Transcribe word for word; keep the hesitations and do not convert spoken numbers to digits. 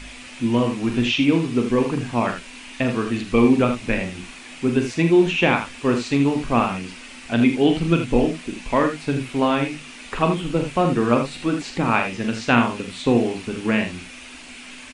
Love with a shield of the broken heart, ever his bow doth bend, with a single shaft for a single prize, and the ultimate bolt that parts and flies comes with a thunder of split skies and a sound of souls that rend.